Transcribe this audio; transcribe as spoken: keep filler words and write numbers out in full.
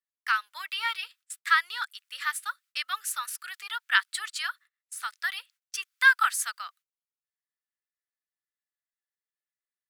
କାମ୍ବୋଡିଆରେ ସ୍ଥାନୀୟ ଇତିହାସ ଏବଂ ସଂସ୍କୃତିର ପ୍ରାଚୁର୍ଯ୍ୟ ସତରେ ଚିତ୍ତାକର୍ଷକ।